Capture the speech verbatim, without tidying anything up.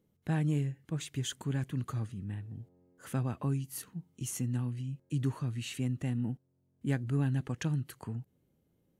Panie, pośpiesz ku ratunkowi memu. Chwała Ojcu i Synowi i Duchowi Świętemu, jak była na początku,